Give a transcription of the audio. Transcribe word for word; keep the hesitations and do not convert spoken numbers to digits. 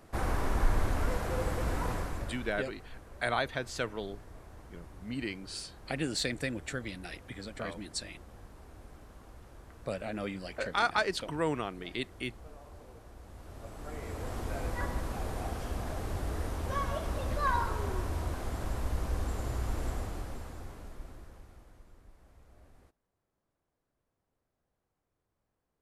do that. Yep. And I've had several, you know, meetings. I do the same thing with trivia night because it drives oh. me insane. But I know you like trivia I, night. I, it's so. grown on me. It it.